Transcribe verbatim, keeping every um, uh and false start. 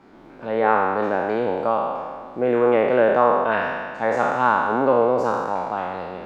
ภรรยาเป็นแบบนี้ผมก็ไม่รู้ไงก็เลยต้องอ่าใช้ซักผ้าผมก็ต้องซักต่อไปอะไรอย่างเงี้ย